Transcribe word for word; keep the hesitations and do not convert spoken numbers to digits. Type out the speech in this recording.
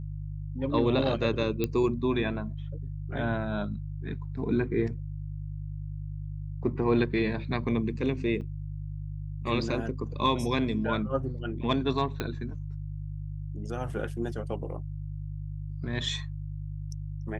يا ابني او ما لا، هو. ده ده ده دور دوري انا مش. أيوة. آه كنت هقول لك ايه كنت هقول لك ايه احنا كنا بنتكلم في ايه؟ او انا إن سألتك كنت اه بس مغني لا، مغني. راجل مغني. المغني ده ظهر في الالفينات. ظهر في الألفينات يعتبر. آه. ماشي.